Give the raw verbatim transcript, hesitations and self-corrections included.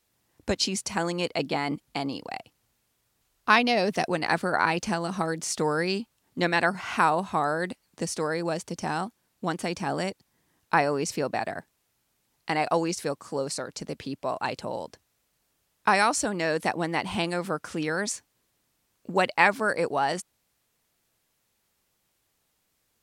but she's telling it again anyway. I know that whenever I tell a hard story, no matter how hard the story was to tell, once I tell it, I always feel better. And I always feel closer to the people I told. I also know that when that hangover clears, whatever it was,